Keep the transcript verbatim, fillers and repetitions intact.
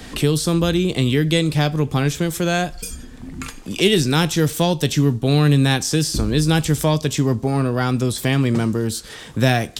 kill somebody and you're getting capital punishment for that, it is not your fault that you were born in that system. It's not your fault that you were born around those family members that